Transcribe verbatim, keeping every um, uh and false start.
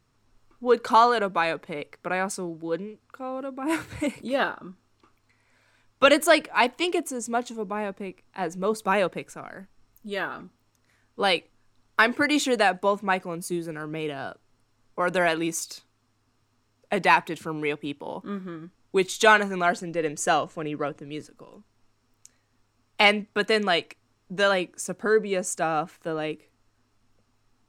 would call it a biopic, but I also wouldn't call it a biopic. Yeah. But it's like, I think it's as much of a biopic as most biopics are. Yeah. Like, I'm pretty sure that both Michael and Susan are made up. Or they're at least adapted from real people. Mm-hmm. Which Jonathan Larson did himself when he wrote the musical. And, but then, like, the, like, Superbia stuff, the, like,